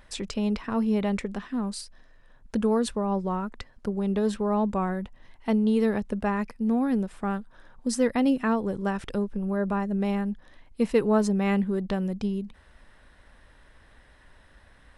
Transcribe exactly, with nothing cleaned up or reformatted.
ascertained how he had entered the house. The doors were all locked, the windows were all barred, and neither at the back nor in the front was there any outlet left open whereby the man, if it was a man who had done the deed,